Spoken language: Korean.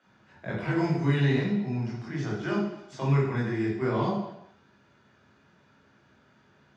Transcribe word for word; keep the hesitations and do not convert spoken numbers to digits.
팔공구일 님 궁금증 풀리셨죠? 선물 보내드리겠고요.